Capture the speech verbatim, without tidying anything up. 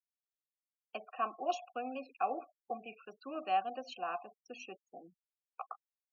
Es kam ursprünglich auf, um die Frisur während des Schlafes zu schützen.